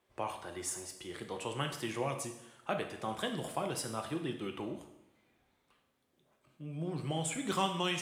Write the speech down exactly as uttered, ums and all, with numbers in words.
peur d'aller s'inspirer d'autres choses. Même si tes joueurs disent « Ah ben t'es en train de nous refaire le scénario des deux tours. Moi, je m'en suis grandement